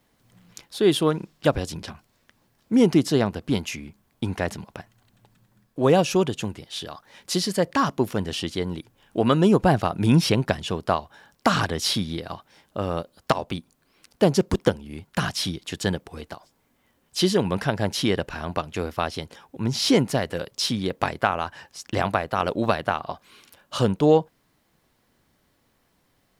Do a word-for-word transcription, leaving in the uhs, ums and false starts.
所以说，要不要紧张？面对这样的变局，应该怎么办？我要说的重点是啊，其实在大部分的时间里，我们没有办法明显感受到大的企业啊，呃，倒闭，但这不等于大企业就真的不会倒。其实我们看看企业的排行榜，就会发现，我们现在的企业百大啦、两百大了、五百大啊，很多